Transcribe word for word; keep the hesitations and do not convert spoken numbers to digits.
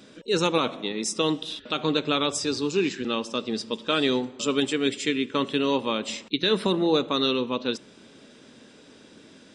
nie zabraknie. I stąd taką deklarację złożyliśmy na ostatnim spotkaniu, że będziemy chcieli kontynuować i tę formułę panelu obywatelskiego,